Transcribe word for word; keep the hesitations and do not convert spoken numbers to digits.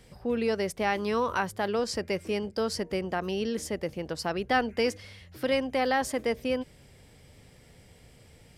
julio de este año hasta los setecientos setenta mil setecientos habitantes, frente a las setecientos